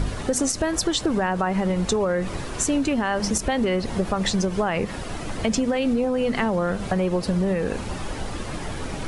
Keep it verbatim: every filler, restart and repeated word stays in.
The suspense which the rabbi had endured seemed to have suspended the functions of life, and he lay nearly an hour unable to move.